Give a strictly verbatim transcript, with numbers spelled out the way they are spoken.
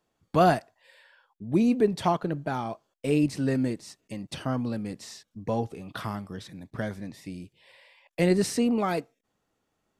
But we've been talking about age limits and term limits, both in Congress and the presidency. And it just seemed like